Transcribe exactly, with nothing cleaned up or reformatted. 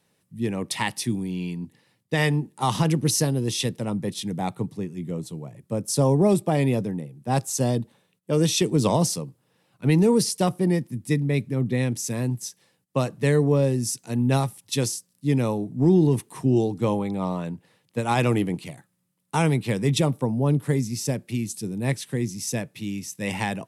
you know, Tatooine, then one hundred percent of the shit that I'm bitching about completely goes away. But so Rose by any other name. That said, yo, this shit was awesome. I mean, there was stuff in it that did make no damn sense, but there was enough just, you know, rule of cool going on that I don't even care. I don't even care. They jumped from one crazy set piece to the next crazy set piece. They had